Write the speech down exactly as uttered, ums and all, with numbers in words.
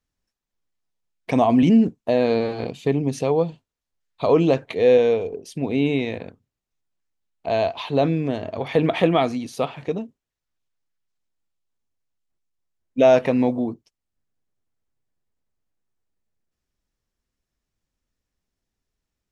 كانوا عاملين آه فيلم سوا. هقول لك آه اسمه ايه. آه احلام او حلم حلم عزيز، صح كده؟ لا، كان موجود.